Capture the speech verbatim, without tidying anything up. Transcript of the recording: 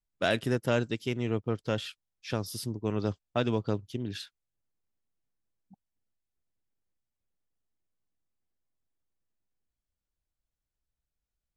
Belki de tarihteki en iyi röportaj. Şanslısın bu konuda. Hadi bakalım, kim bilir.